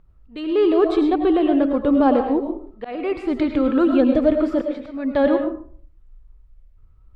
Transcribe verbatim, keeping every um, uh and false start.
ఢిల్లీలో చిన్నపిల్లలున్న కుటుంబాలకు guided city టూర్లు ఎంతవరకు సురక్షితమంటారు?